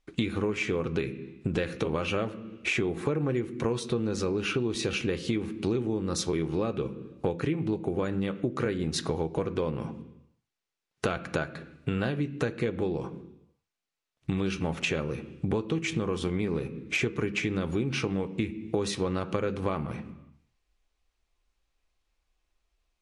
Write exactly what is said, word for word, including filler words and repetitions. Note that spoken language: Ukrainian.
і гроші Орди. Дехто вважав, що у фермерів просто не залишилося шляхів впливу на свою владу, окрім блокування українського кордону. Так-так, навіть таке було. Ми ж мовчали, бо точно розуміли, що причина в іншому, і ось вона перед вами.